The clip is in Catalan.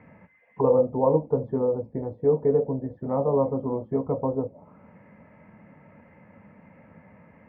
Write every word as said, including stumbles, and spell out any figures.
L'eventual obtenció de destinació queda condicionada a la resolució que posa fi.